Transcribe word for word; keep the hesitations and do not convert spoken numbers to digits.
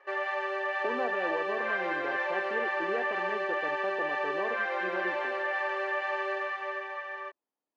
Una veu enormement versàtil li ha permès de cantar com a tenor i baríton.